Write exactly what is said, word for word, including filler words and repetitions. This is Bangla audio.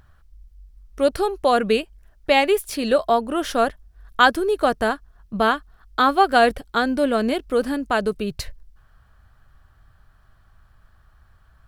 প্রথম পর্বে প্যারিস ছিল অগ্রসর আধুনিকতা বা আঁভাগার্দ আন্দোলনের প্রধান পাদপীঠ।